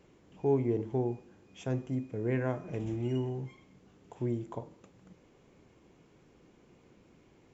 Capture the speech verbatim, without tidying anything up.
Ho Yuen Hoe Shanti Pereira and Neo Chwee Kok.